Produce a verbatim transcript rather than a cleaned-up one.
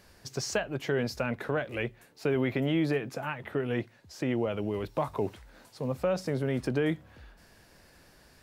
is to set the Truing stand correctly so that we can use it to accurately see where the wheel is buckled. So one of the first things we need to do